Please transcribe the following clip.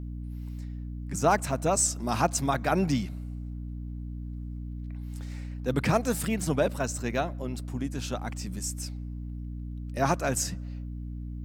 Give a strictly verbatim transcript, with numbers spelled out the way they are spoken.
Gesagt hat das Mahatma Gandhi. Der bekannte Friedensnobelpreisträger und politische Aktivist. Er hat als